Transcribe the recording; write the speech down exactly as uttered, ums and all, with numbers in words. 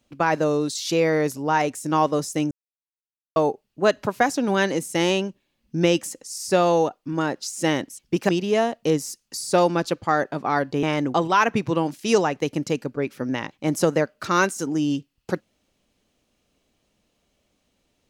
by those shares, likes, and all those things. So what Professor Nguyen is saying makes so much sense because media is so much a part of our day. And a lot of people don't feel like they can take a break from that. And so they're constantly